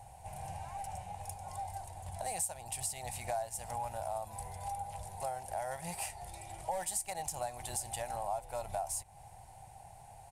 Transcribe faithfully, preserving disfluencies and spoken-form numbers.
I think it's something interesting if you guys ever want to um, learn Arabic or just get into languages in general. I've got about six